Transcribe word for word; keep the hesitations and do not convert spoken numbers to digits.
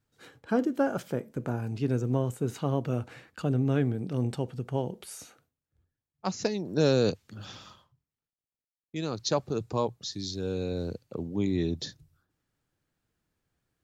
How did that affect the band? You know, the Martha's Harbour kind of moment on Top of the Pops. I think the, you know, Top of the Pops is a, a weird,